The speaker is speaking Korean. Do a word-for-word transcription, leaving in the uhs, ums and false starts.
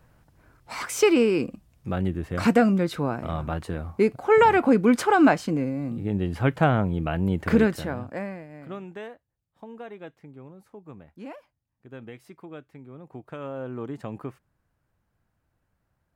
확실히 많이 드세요? 가당음료 좋아해요. 아, 맞아요. 이 콜라를 거의 물처럼 마시는. 이게 이제 설탕이 많이 들어있잖아요. 그렇죠. 예. 그런데 헝가리 같은 경우는 소금에. 예? 그다음 멕시코 같은 경우는 고칼로리 정크